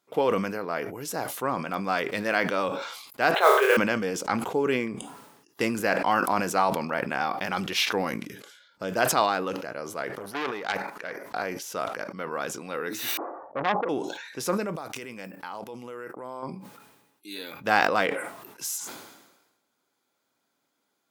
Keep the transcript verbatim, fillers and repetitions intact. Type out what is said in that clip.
quote them, and they're like, "Where's that from?" And I'm like, and then I go, "That's how good Eminem is. I'm quoting things that aren't on his album right now, and I'm destroying you." Like, that's how I looked at it. I was like, but really, I I, I suck at memorizing lyrics. But also, there's something about getting an album lyric wrong. Yeah. That, like,